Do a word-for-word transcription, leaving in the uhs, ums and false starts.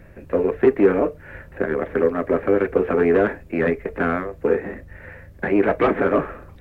en todos sitios, ¿no? O sea que Barcelona es una plaza de responsabilidad y hay que estar, pues, ahí en la plaza, ¿no?